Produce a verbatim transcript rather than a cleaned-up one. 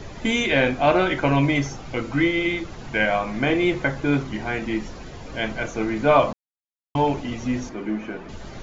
He and other economists agree there are many factors behind this, and as a result, no easy solution.